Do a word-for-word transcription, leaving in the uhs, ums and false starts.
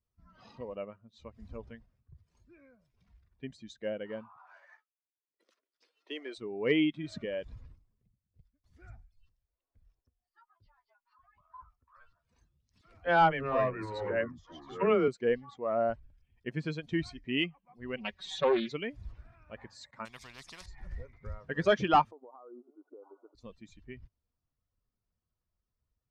Oh, whatever. It's fucking tilting. Team's too scared again. Team is way too scared. Yeah, I mean, probably this game. It's one of those games where if this isn't two C P, we win like so easily. Like it's kind of ridiculous. Like it's actually laughable how easy this game is if it's not two C P.